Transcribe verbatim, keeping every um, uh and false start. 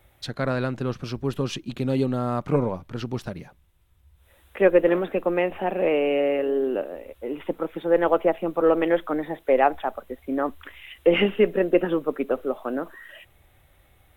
sacar adelante los presupuestos y que no haya una prórroga presupuestaria? Creo que tenemos que comenzar el, ese proceso de negociación por lo menos con esa esperanza, porque si no, eh, siempre empiezas un poquito flojo, ¿no?